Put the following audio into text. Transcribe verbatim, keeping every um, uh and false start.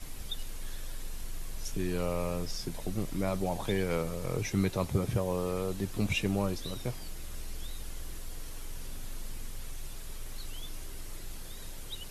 C'est euh, c'est trop bon. Mais ah bon, après, euh, je vais me mettre un peu à faire euh, des pompes chez moi et ça va le faire.